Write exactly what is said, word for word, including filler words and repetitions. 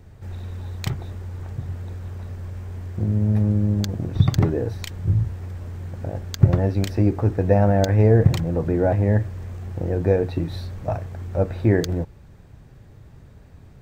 Mm, let's do this. Right. And as you can see, you click the down arrow here, and it'll be right here. And you'll go to like up here, and you'll